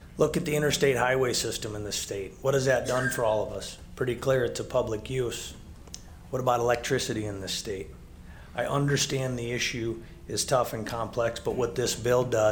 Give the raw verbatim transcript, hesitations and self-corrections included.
Look at the interstate highway system in this state. What has that done for all of us? Pretty clear it's a public use. What about electricity in this state? I understand the issue is tough and complex, but what this bill does